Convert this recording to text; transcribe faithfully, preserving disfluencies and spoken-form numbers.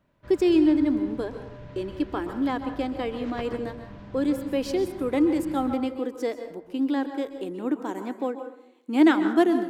ചെയ്യുന്നതിന് മുമ്പ് എനിക്ക് പണം ലാഭിക്കാൻ കഴിയുമായിരുന്ന ഒരു സ്പെഷ്യൽ സ്റ്റുഡൻറ് ഡിസ്കൗണ്ടിനെ കുറിച്ച് ബുക്കിംഗ് ക്ലർക്ക് എന്നോട് പറഞ്ഞപ്പോൾ ഞാൻ അമ്പരന്നു.